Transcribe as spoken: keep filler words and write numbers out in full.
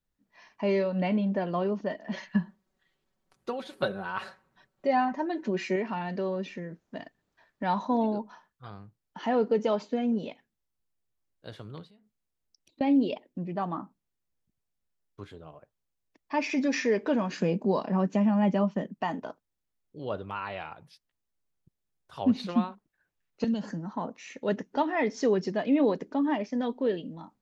还有南宁的老友粉。都是粉啊。对啊，他们主食好像都是粉，然那个，后嗯，还有一个叫酸野，呃，什么东西？酸野你知道吗？不知道哎。它是就是各种水果，然后加上辣椒粉拌的，我的妈呀，好吃吗？真的很好吃。我刚开始去，我觉得，因为我刚开始先到桂林嘛。